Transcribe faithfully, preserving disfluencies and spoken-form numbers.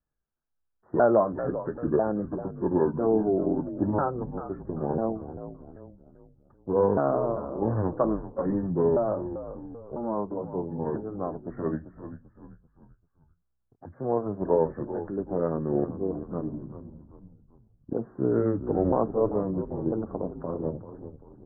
قالوا عن حتة كده يعني بتضطر وتكون عنه في اجتماع واحنا طالعين وما ضرنا بشري كنت موافق راشد تكلفة يعني وروحنا بس طالما أصدر يعني خلاص تعالى